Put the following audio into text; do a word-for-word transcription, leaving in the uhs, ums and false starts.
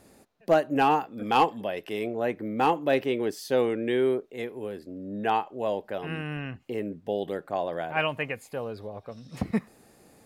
but not mountain biking. Like, mountain biking was so new, it was not welcome mm. in Boulder, Colorado. I don't think it still is welcome.